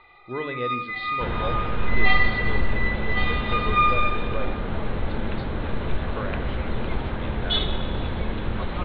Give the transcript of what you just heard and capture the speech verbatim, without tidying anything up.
Whirling eddies of smoke all indicate still further left and right to for action.